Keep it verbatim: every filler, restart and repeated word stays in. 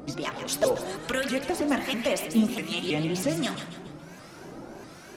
Proyectos emergentes, ingeniería en diseño.